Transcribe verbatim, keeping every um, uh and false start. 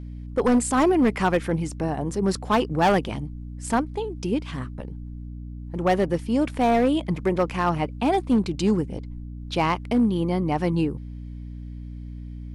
But when Simon recovered from his burns and was quite well again, something did happen. And whether the Field Fairy and Brindle Cow had anything to do with it, Jack and Nina never knew.